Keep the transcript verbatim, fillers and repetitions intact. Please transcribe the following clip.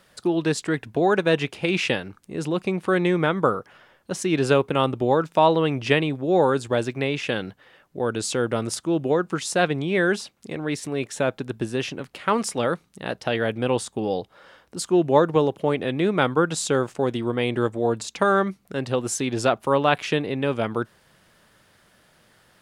School District Board of Education is looking for a new member. A seat is open on the board following Jenny Ward's resignation. Ward has served on the school board for seven years and recently accepted the position of counselor at Telluride Middle School. The school board will appoint a new member to serve for the remainder of Ward's term until the seat is up for election in November.